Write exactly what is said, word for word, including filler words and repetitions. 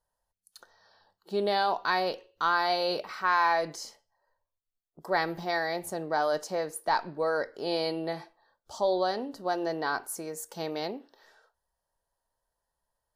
You know, I I had grandparents and relatives that were in Poland when the Nazis came in.